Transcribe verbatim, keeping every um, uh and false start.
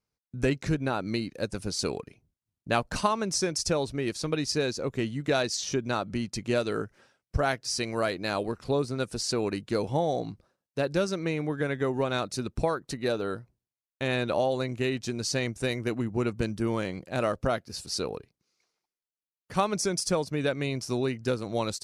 they could not meet at the facility. Now, common sense tells me if somebody says, okay, you guys should not be together practicing right now, we're closing the facility, go home, that doesn't mean we're going to go run out to the park together and all engage in the same thing that we would have been doing at our practice facility. Common sense tells me that means the league doesn't want us